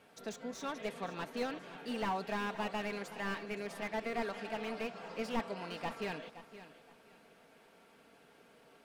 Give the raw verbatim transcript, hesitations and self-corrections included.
Estos cursos de formación, y la otra pata de nuestra, de nuestra cátedra, lógicamente, es la comunicación.